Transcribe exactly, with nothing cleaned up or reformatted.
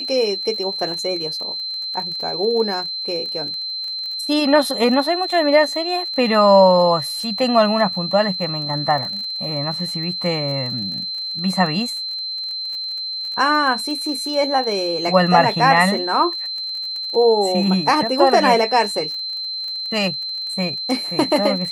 ¿Qué, qué te gustan las series? ¿O has visto alguna? ¿Qué, qué onda? Sí, no, so- eh, no soy mucho de mirar series, pero sí tengo algunas puntuales que me encantaron. Eh, no sé si viste mm, Vis a Vis Ah, sí, sí, sí, es la de la o que El está en la cárcel, Marginal. ¿no? Uh, ma- Sí, ah, yo ¿te todo lo gustan las de que... la cárcel? Sí, sí, sí, todo lo que